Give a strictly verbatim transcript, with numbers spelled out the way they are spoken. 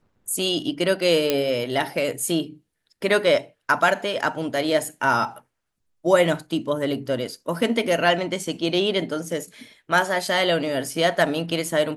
Sí, y creo que la ge- sí, creo que aparte apuntarías a buenos tipos de lectores o gente que realmente se quiere ir, entonces más allá de la universidad también quiere saber un